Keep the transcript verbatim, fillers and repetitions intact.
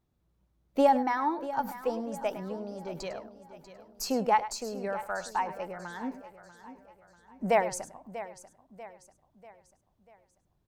The amount of things that you need to do to get to your first five-figure month, very simple. Very simple. Very simple. Very simple.